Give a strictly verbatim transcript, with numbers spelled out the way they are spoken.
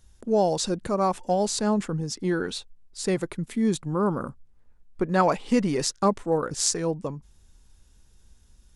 Walls had cut off all sound from his ears, save a confused murmur, but now a hideous uproar assailed them.